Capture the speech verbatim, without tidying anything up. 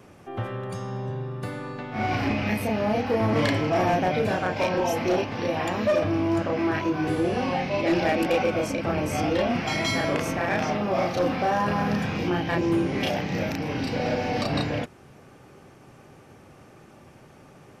Assalamualaikum, uh, tadi udah pakai lipstick ya yang Roma ini, yang dari D D D C Koleksi. Terus sekarang saya mau coba makan.